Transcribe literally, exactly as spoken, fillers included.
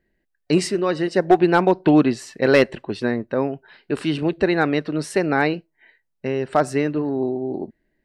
ensinou a gente a bobinar motores elétricos, né? Então, eu fiz muito treinamento no Senai, é, fazendo